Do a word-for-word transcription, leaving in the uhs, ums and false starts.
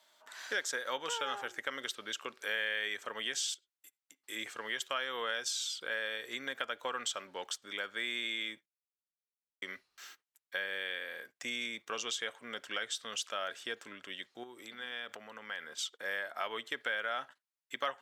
Κοίταξε, όπως yeah. αναφερθήκαμε και στο Discord, ε, οι εφαρμογές οι εφαρμογές του iOS ε, είναι κατά κόρον sandbox, δηλαδή ε, τι πρόσβαση έχουν τουλάχιστον στα αρχεία του λειτουργικού είναι απομονωμένες. Ε, από εκεί και πέρα υπάρχουν